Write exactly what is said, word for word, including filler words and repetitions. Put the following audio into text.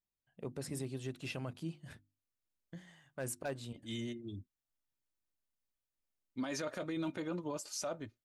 Eu pesquisei aqui do jeito que chama aqui, mas espadinha. E... Mas eu acabei não pegando gosto, sabe?